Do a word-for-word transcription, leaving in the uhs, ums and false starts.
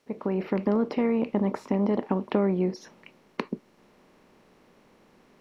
typically for military and extended outdoor use.